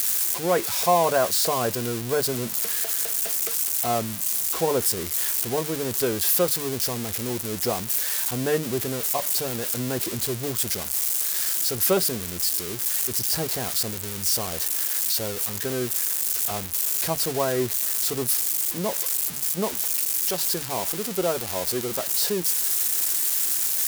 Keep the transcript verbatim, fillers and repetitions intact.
great hard outside and a resonant um, quality. So what we're going to do is, first of all, we're going to try and make an ordinary drum, and then we're going to upturn it and make it into a water drum. So the first thing we need to do is to take out some of the inside. So I'm going to um, cut away, sort of, not, not just in half, a little bit over half, so we've got about two